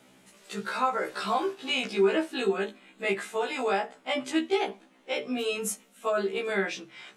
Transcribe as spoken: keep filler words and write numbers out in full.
To cover completely with a fluid, make fully wet, and to dip, it means full immersion.